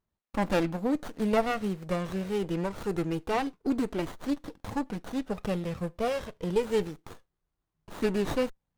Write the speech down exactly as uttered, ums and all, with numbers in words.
Quand elles broutent, il leur arrive d'ingérer des morceaux de métal ou de plastique trop petits pour qu'elles les repèrent et les évitent. Ces déchets